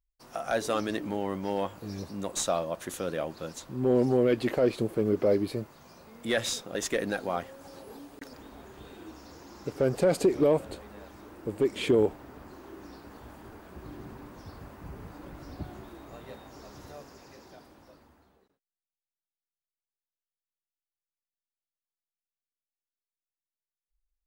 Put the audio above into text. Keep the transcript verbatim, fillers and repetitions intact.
As I'm in it more and more, yeah. Not so. I prefer the old birds. More and more educational thing with babies in? Yes, it's getting that way. The fantastic loft of Vic Shaw.